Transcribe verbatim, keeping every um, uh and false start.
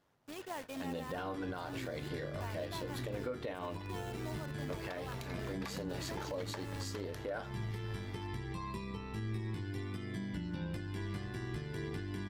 and then down the notch right here. Okay, so it's going to go down. Okay, bring this in nice and close so you can see it, yeah?